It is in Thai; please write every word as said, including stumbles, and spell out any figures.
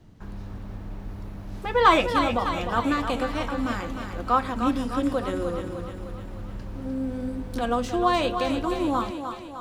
ไม่เป็นไรอย่างที่เราบอกไงรอบหน้าแกก็แค่เอาใหม่แล้วก็ทำให้ดีขึ้นกว่าเดิมเดี๋ยวเราช่วยแกไม่ต้องห่วง